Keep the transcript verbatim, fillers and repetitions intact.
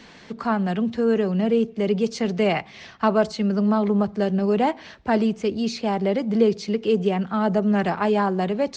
Dukanların töweregine reýtleri geçirdi. Habarçymyzyň maglumatlaryna görä, polisiýa işgärleri dilekçilik edýän adamlary, aýallary we